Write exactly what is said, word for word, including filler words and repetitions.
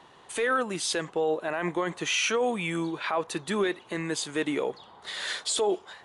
fairly simple, and I'm going to show you how to do it in this video. So